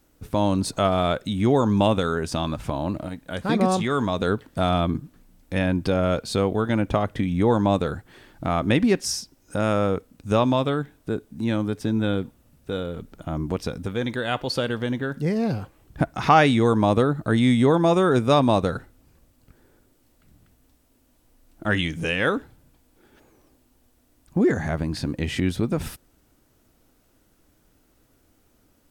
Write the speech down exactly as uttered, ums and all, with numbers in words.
phones. Uh, your mother is on the phone. I, I think Hi, it's your mother. Um, and uh, so we're going to talk to your mother. Uh, maybe it's uh, the mother that you know that's in the the um, what's that? The vinegar, apple cider vinegar. Yeah. H- Hi, your mother. Are you your mother or the mother? Are you there? We are having some issues with the. F-